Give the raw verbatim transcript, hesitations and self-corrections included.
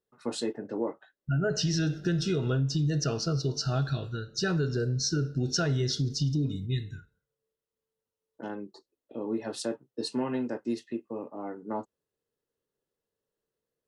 for Satan to work. 那其实根据我们今天早上所查考的，这样的人是不在耶稣基督里面的。And uh, we have said this morning that these people are not